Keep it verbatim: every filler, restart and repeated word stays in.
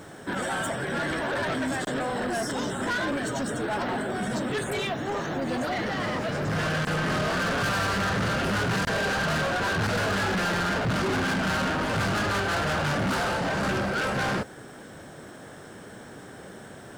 It's just